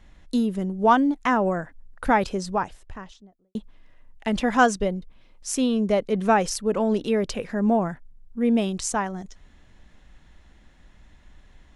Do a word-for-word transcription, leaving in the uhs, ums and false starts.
"Even one hour," cried his wife passionately, and her husband, seeing that advice would only irritate her more, remained silent.